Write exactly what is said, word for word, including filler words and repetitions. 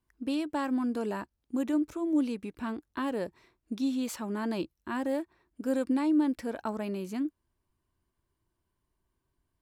बे बारमण्डला मोदोमफ्रु मुलि बिफां आरो गिहि सावनानै आरो गोरोबनाय मोन्थोर आवरायनायजों